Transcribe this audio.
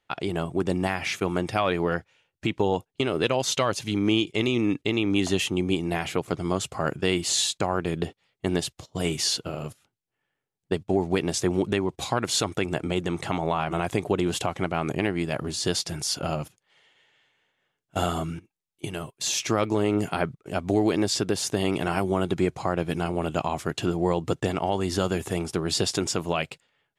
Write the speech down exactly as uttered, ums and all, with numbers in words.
uh, you know, with the Nashville mentality where people, you know, it all starts, if you meet any any musician you meet in Nashville, for the most part, they started in this place of, they bore witness. They they were part of something that made them come alive. And I think what he was talking about in the interview, that resistance of, um, you know, struggling. I, I bore witness to this thing and I wanted to be a part of it and I wanted to offer it to the world. But then all these other things, the resistance of like,